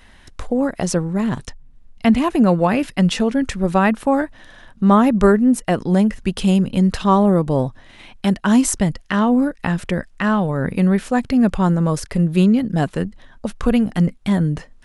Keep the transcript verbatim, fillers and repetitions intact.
Poor as a rat, and having a wife and children to provide for, my burdens at length became intolerable, and I spent hour after hour in reflecting upon the most convenient method of putting an end